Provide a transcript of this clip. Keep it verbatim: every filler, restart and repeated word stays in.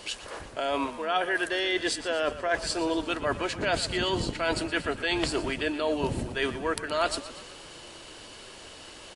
Um, we're out here today just uh, practicing a little bit of our bushcraft skills, trying some different things that we didn't know if they would work or not. So